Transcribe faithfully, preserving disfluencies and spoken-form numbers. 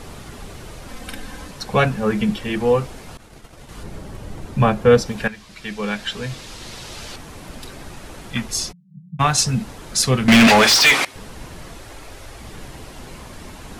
It's quite an elegant keyboard. My first mechanical keyboard actually. It's nice and sort of minimalistic.